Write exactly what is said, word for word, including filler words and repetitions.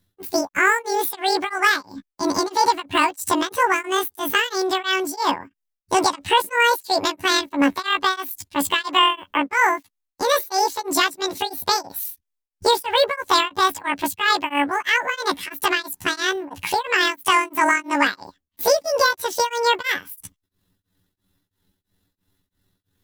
The all-new Cerebral Way, an innovative approach to mental wellness designed around you. You'll get a personalized treatment plan from a therapist, prescriber, or both in a safe and judgment-free space. Your Cerebral therapist or prescriber will outline a customized plan with clear milestones along the way, so you can get to feeling your best.